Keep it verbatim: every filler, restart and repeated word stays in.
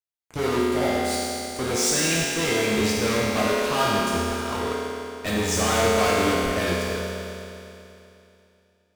Clearly false, for the same thing is known by the cognitive power and desired by the imperative.